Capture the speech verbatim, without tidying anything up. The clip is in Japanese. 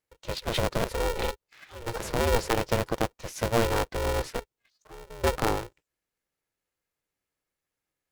消しの仕事ですもんね。なんかそういうのされてる方ってすごいなと思います。なんか